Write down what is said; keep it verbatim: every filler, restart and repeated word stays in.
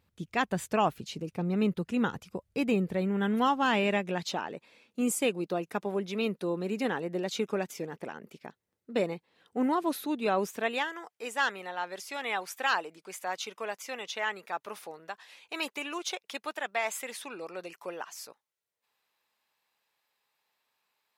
catastrofici del cambiamento climatico ed entra in una nuova era glaciale in seguito al capovolgimento meridionale della circolazione atlantica. Bene, un nuovo studio australiano esamina la versione australe di questa circolazione oceanica profonda e mette in luce che potrebbe essere sull'orlo del collasso.